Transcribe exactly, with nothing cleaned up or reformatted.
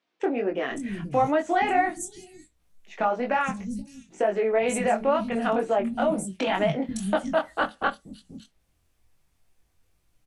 from you again. Four months later, she calls me back, says, are you ready to do that book? And I was like, oh, damn it.